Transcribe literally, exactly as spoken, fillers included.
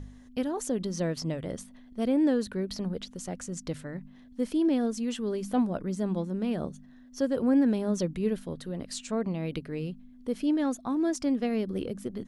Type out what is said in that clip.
It also deserves notice that in those groups in which the sexes differ, the females usually somewhat resemble the males, so that when the males are beautiful to an extraordinary degree, the females almost invariably exhibit